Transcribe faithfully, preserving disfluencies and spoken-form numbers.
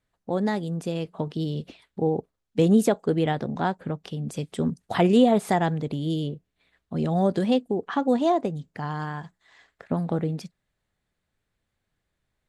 워낙 이제 거기 뭐 매니저급이라던가 그렇게 이제 좀 관리할 사람들이 어, 영어도 해고, 하고 해야 되니까 그런 거를 이제